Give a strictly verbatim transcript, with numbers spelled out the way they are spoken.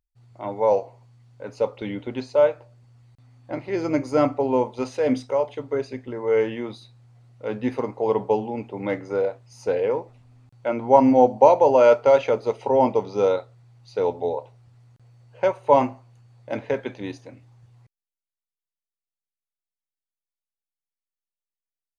Uh, well, it's up to you to decide. And here's an example of the same sculpture, basically, where I use a different color balloon to make the sail. And one more bubble I attach at the front of the sailboat. Have fun and happy twisting!